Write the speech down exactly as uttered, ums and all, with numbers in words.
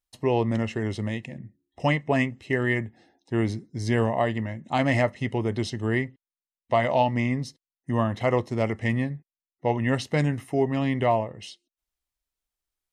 hospital administrators are making. Point blank, period. There is zero argument. I may have people that disagree. By all means, you are entitled to that opinion. But when you're spending four million dollars